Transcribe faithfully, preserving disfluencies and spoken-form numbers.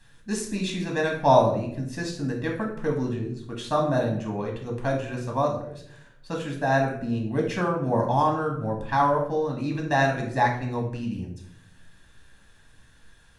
This species of inequality consists in the different privileges which some men enjoy to the prejudice of others, such as that of being richer, more honored, more powerful, and even that of exacting obedience.